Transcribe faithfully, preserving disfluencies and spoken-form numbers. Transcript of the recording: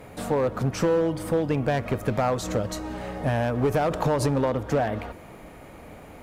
For a controlled folding back of the bow strut uh, without causing a lot of drag.